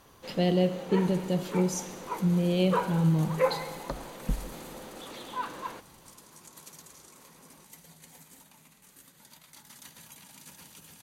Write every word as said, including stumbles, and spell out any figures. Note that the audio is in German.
Quelle bildet der Fluss Nehamot.